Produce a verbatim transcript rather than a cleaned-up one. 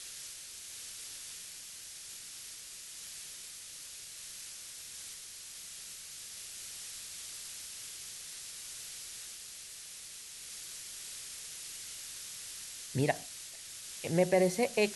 Mira, me parece